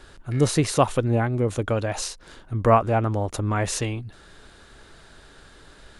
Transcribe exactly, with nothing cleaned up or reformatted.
and thus he softened the anger of the goddess and brought the animal to Mycene.